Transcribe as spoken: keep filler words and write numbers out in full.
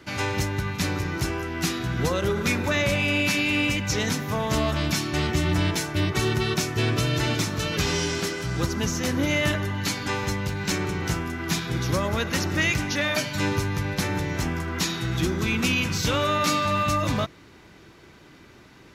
What are we waiting for? What's missing here? What's wrong with this picture? Do we need so